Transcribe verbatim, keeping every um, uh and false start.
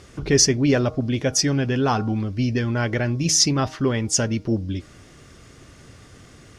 che seguì alla pubblicazione dell'album vide una grandissima affluenza di pubblico.